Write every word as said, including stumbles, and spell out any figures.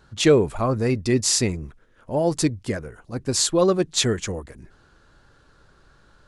Jove, how they did sing, all together, like the swell of a church organ.